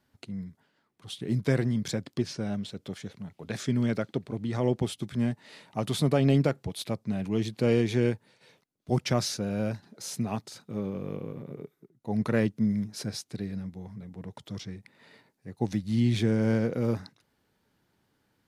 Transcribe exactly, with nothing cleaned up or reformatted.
takým prostě interním předpisem se to všechno jako definuje, tak to probíhalo postupně, ale to snad tady není tak podstatné. Důležité je, že po čase snad e, konkrétní sestry nebo, nebo doktoři jako vidí, že e,